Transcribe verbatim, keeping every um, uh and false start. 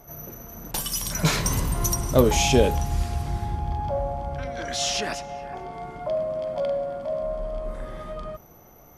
Oh shit. Shit.